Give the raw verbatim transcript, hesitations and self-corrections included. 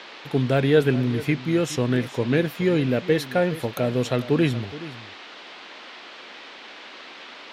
secundarias del municipio son el comercio y la pesca enfocados al turismo.